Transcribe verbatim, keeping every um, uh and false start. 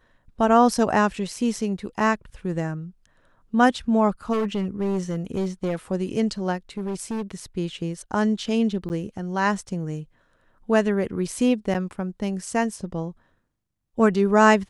but also after ceasing to act through them. Much more cogent reason is there for the intellect to receive the species unchangeably and lastingly, whether it received them from things sensible, or derived